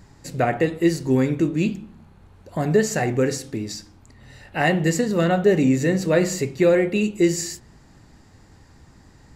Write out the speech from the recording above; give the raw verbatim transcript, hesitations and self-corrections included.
This battle is going to be on the cyberspace. And this is one of the reasons why security is